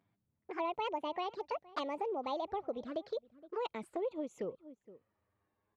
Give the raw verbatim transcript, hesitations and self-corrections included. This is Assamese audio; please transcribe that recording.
ঘৰৰ পৰা বজাৰ কৰাৰ ক্ষেত্ৰত এমাজন মোবাইল এপৰ সুবিধা দেখি মই আচৰিত হৈছো।